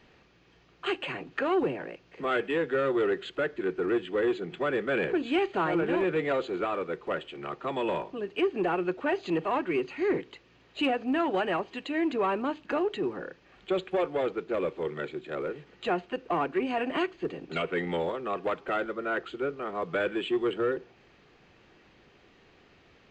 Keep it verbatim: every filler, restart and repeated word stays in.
I can't go, Eric. My dear girl, we're expected at the Ridgeways in twenty minutes. Well, yes, I well, know. Well, anything else is out of the question. Now, come along. Well, it isn't out of the question if Audrey is hurt. She has no one else to turn to. I must go to her. Just what was the telephone message, Helen? Just that Audrey had an accident. Nothing more? Not what kind of an accident or how badly she was hurt?